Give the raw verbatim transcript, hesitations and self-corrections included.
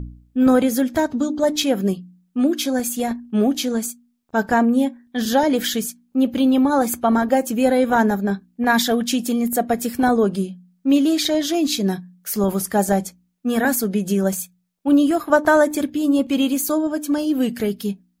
Но результат был плачевный. Мучилась я, мучилась, пока мне, сжалившись, не принималась помогать Вера Ивановна, наша учительница по технологии. Милейшая женщина, к слову сказать, не раз убедилась. У нее хватало терпения перерисовывать мои выкройки,